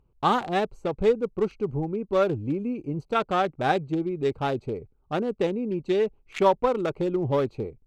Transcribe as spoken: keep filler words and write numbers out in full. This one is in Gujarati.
આ એપ સફેદ પૃષ્ઠભૂમિ પર લીલી ઇન્સ્ટાકાર્ટ બેગ જેવી દેખાય છે અને તેની નીચે 'શોપર' લખેલું હોય છે.